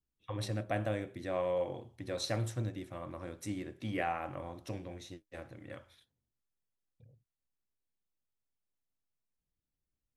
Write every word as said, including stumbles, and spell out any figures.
他们现在搬到一个比较比较乡村的地方，然后有自己的地啊，然后种东西啊，怎么样？